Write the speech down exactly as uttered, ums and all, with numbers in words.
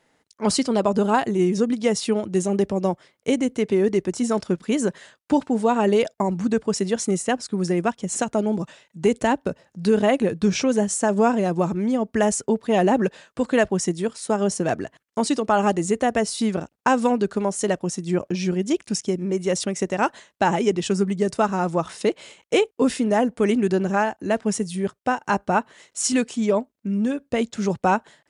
Ensuite, on abordera les obligations des indépendants et des T P E, des petites entreprises, pour pouvoir aller en bout de procédure si nécessaire, parce que vous allez voir qu'il y a un certain nombre d'étapes, de règles, de choses à savoir et avoir mis en place au préalable pour que la procédure soit recevable. Ensuite, on parlera des étapes à suivre avant de commencer la procédure juridique, tout ce qui est médiation, et cetera. Pareil, il y a des choses obligatoires à avoir fait. Et au final, Pauline nous donnera la procédure pas à pas si le client ne paye toujours pas,